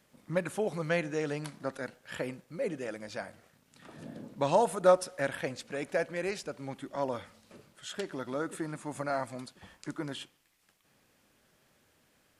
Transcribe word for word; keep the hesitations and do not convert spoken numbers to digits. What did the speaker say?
met de volgende mededeling dat er geen mededelingen zijn. Behalve dat er geen spreektijd meer is, dat moet u alle verschrikkelijk leuk vinden voor vanavond. U kunt dus